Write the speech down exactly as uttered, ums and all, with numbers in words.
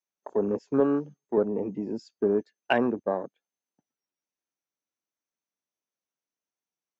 Chronismen wurden in dieses Bild eingebaut.